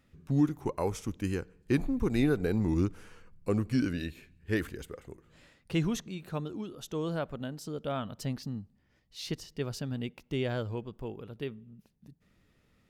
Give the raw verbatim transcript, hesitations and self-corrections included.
burde kunne afslutte det her, enten på den ene eller den anden måde, og nu gider vi ikke have flere spørgsmål. Kan I huske, I er kommet ud og stået her på den anden side af døren og tænkt sådan, shit, det var simpelthen ikke det, jeg havde håbet på, eller det...